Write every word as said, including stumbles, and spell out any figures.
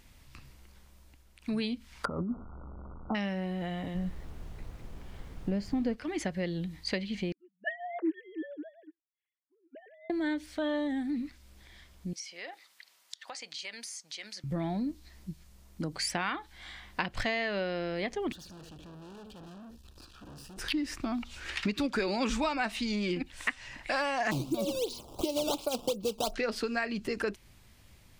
Oui. Comme euh... le son de... Comment il s'appelle? Celui qui fait... Ma femme. Monsieur. Je crois que c'est James, James Brown. Donc ça. Après, il euh, y a tellement de choses. C'est triste, hein. Mettons qu'on joue, ma fille. euh... Quelle est la facette de ta personnalité que